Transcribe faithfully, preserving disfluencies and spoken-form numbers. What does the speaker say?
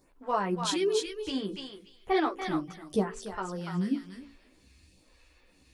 Why, Jimmy B. Pendleton, gasped Pollyanna.